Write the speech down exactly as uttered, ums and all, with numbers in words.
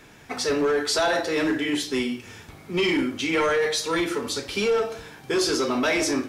And we're excited to introduce the new G R X three from Sakia. This is an amazing